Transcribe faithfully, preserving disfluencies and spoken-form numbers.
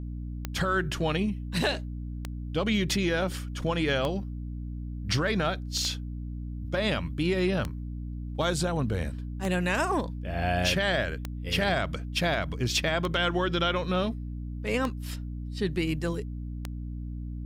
Turd twenty, W T F twenty L, Dre Nuts, BAM, B A M. Why is that one banned? I don't know. Uh, Chad, yeah. Chab, Chab. Is Chab a bad word that I don't know? BAMF should be deleted.